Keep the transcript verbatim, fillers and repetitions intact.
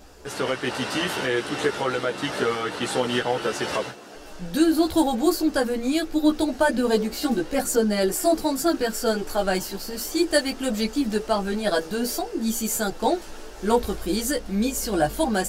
C'est répétitif et toutes les problématiques qui sont inhérentes à ces travaux. Deux autres robots sont à venir, pour autant pas de réduction de personnel. cent trente-cinq personnes travaillent sur ce site avec l'objectif de parvenir à deux cents d'ici cinq ans. L'entreprise mise sur la formation.